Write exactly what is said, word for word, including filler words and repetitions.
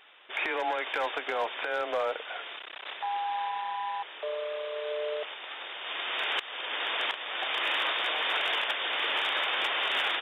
Kilo Mike Delta Golf, stand by.